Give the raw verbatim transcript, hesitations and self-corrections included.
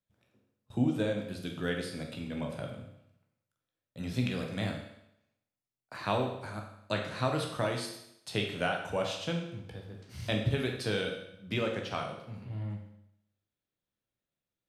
Who then is the greatest in the kingdom of heaven? And you think, you're like, man, how, how like how does Christ take that question and pivot, and pivot to be like a child? Mm-hmm.